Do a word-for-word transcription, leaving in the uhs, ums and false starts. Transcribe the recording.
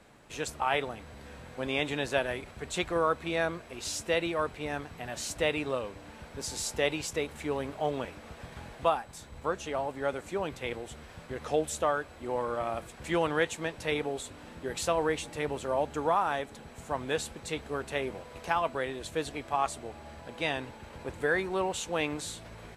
Just idling. When the engine is at a particular R P M, a steady R P M, and a steady load. This is steady state fueling only. But virtually all of your other fueling tables, your cold start, your uh, fuel enrichment tables, your acceleration tables are all derived from this particular table. Calibrated as physically possible, again, with very little swings